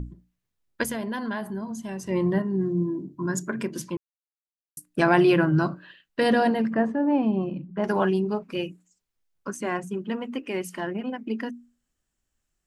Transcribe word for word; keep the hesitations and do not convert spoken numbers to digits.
Pues se vendan más, ¿no? O sea, se vendan más porque pues ya valieron, ¿no? Pero en el caso de, de Duolingo, que, o sea, simplemente que descarguen la aplicación